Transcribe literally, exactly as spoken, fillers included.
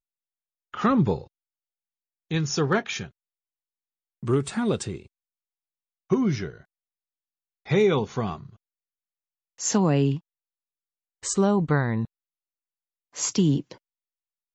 crumble, insurrection, brutality, Hoosier, hail from, soy, slow burn, steep,